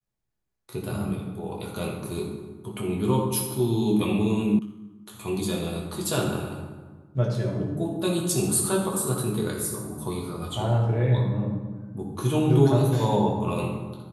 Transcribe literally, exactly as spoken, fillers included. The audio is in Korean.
그 다음에 뭐 약간 그 보통 유럽 축구 명문 그 경기장은 크잖아. 뭐 맞죠? 꼭대기층 뭐 스카이박스 같은 데가 있어. 뭐 거기 가가지고 아, 그래? 뭐 어. 뭐 그 그 정도 강, 해서 그런